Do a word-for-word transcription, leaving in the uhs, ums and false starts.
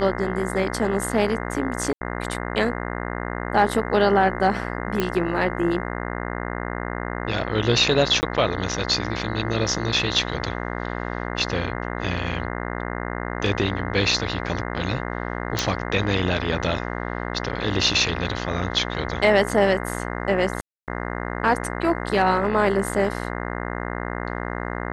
Nickelodeon Disney Channel seyrettiğim için küçükken daha çok oralarda bilgim var diyeyim. Ya öyle şeyler çok vardı. Mesela çizgi filmlerin arasında şey çıkıyordu. İşte eee dediğin gibi beş dakikalık böyle ufak deneyler ya da işte o el işi şeyleri falan çıkıyordu. Evet evet evet. Artık yok ya maalesef.